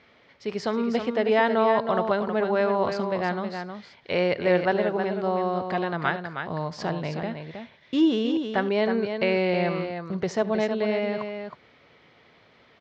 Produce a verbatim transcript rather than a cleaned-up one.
Sí, que son, sí, que son vegetarianos, vegetarianos o no pueden comer huevo o son veganos, veganos eh, de verdad eh, les recomiendo Kalanamak o sal o negra. Sal negra. Y, y también, también eh, empecé a ponerle